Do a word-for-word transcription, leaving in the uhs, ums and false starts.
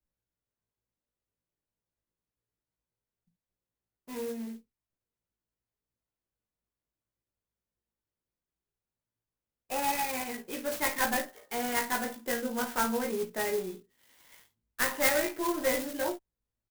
Hum, é, e você acaba, é, acaba que tendo uma favorita ali. A Carrie, por vezes, não.